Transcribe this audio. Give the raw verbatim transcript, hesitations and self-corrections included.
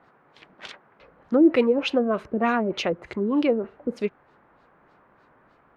Ну и, конечно, вторая часть книги посвящена